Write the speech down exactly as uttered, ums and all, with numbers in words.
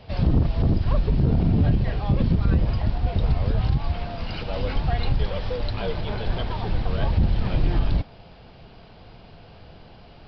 I would keep the temperature correct.